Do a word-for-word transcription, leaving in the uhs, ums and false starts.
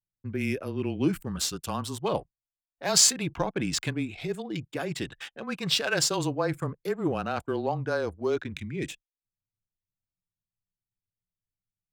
can be a little aloof from us at times as well. Our city properties can be heavily gated, and we can shut ourselves away from everyone after a long day of work and commute.